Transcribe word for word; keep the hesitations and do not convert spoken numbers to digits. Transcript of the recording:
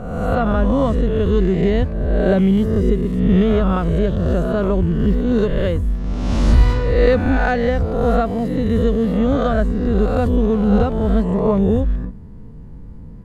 Saint-Malo, en cette période de guerre, la ministre s'est exprimée hier mardi à Kinshasa lors du briefing de presse. Et puis alerte aux avancées des érosions dans la cité de Kasoro-Lunga, province du Kwango,